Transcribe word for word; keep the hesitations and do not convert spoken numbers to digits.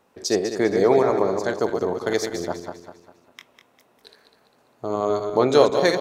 그 내용을 한번 살펴보도록 하겠습니다. 어, 먼저